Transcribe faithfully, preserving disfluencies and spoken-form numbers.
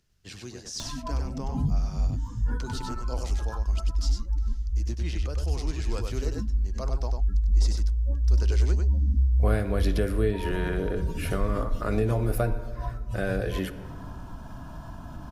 J'ai joué il y a super longtemps à Pokémon Or, je crois, quand j'étais petit. Et depuis, j'ai pas trop rejoué, j'ai joué à Violet, mais pas longtemps. Et c'est tout. Toi, t'as déjà joué? Ouais, moi j'ai déjà joué, je, je suis un, un énorme fan. Euh, j'ai